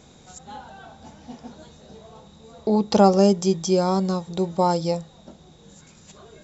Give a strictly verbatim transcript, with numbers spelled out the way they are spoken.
утро леди диана в дубае